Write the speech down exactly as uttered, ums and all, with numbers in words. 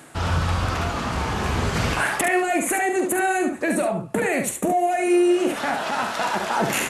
And like say the time is a bitch, boy.